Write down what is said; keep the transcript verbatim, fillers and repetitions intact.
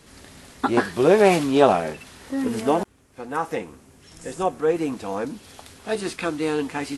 Yeah, blue and yellow. It's not for nothing. It's not breeding time. They just come down in case